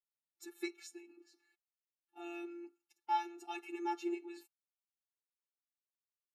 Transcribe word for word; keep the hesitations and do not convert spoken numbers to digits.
to fix things. Um, and I can imagine it was